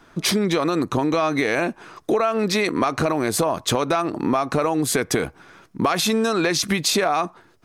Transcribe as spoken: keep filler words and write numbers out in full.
충전은 건강하게 꼬랑지 마카롱에서 저당 마카롱 세트, 맛있는 레시피 치약